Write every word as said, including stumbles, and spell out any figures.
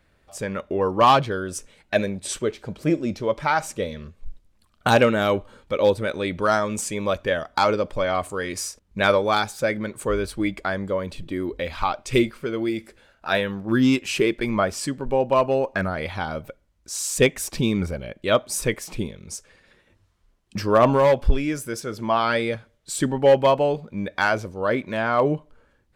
or Rodgers and then switch completely to a pass game. I don't know, but ultimately Browns seem like they're out of the playoff race. Now, the last segment for this week, I'm going to do a hot take for the week. I am reshaping my Super Bowl bubble, and I have six teams in it. Yep, six teams. Drum roll, please. This is my Super Bowl bubble. And as of right now,